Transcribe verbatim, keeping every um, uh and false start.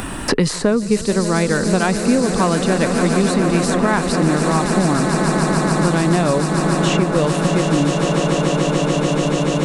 is so gifted a writer that I feel apologetic for using these scraps in their raw form, but I know she will forgive me.